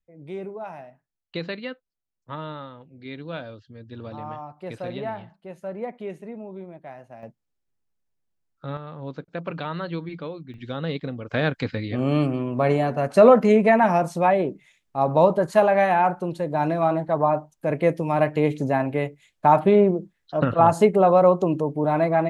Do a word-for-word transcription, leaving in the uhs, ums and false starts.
गेरुआ है। केसरिया। हाँ गेरुआ है उसमें, दिल वाले में। हाँ केसरिया केसरिया। नहीं है। केसरिया केसरी मूवी में का है शायद। हाँ हो सकता है, पर गाना जो भी कहो, गाना एक नंबर था यार केसरिया। हम्म हम्म, बढ़िया था। चलो ठीक है ना हर्ष भाई। आ, बहुत अच्छा लगा यार तुमसे गाने वाने का बात करके, तुम्हारा टेस्ट जान के। काफी क्लासिक लवर हो तुम तो, पुराने गाने